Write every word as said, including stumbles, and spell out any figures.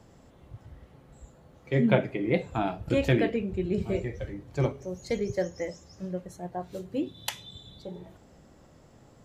Cake cut के लिए। हाँ तो केक कटिंग के लिए। हाँ, केक कटिंग चलो तो चलिए चलते हैं हम लोग के साथ, आप लोग भी चलिए।